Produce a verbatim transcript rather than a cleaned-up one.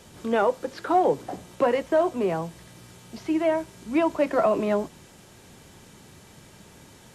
Nope, it's cold. But it's oatmeal. You see there? Real Quaker oatmeal.